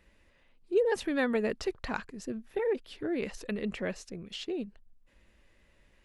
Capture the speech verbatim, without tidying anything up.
You must remember that TikTok is a very curious and interesting machine.